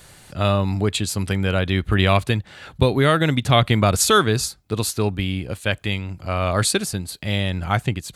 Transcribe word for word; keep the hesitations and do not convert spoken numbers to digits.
um, which is something that I do pretty often. But we are going to be talking about a service that'll still be affecting uh, our citizens. And I think it's